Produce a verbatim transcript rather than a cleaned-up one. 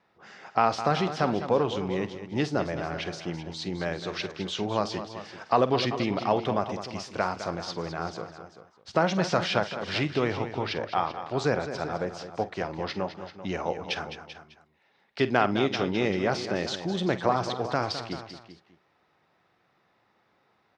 A snažiť sa mu porozumieť neznamená, že s ním musíme so všetkým súhlasiť, alebo že tým automaticky strácame svoj názor. Snažme sa však vžiť do jeho kože a pozerať sa na vec, pokiaľ možno, jeho očami. Keď nám niečo nie je jasné, skúsme klásť otázky.